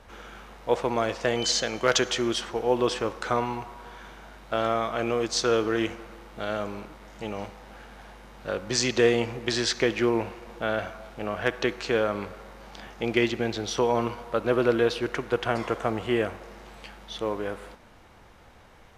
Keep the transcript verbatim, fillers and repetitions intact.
offer my thanks and gratitude for all those who have come. Uh, I know it's a very, um, you know, a busy day, busy schedule, uh, you know, hectic um, engagements and so on, but nevertheless, you took the time to come here. So we have